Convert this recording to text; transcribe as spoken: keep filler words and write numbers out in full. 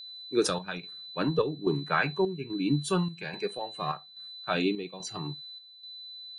呢個就係搵到緩解供應鏈樽頸嘅方法，喺美國尋